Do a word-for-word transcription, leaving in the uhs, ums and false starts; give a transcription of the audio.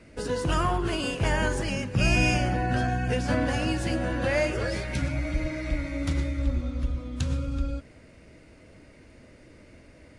As lonely as it is, it's amazing grace.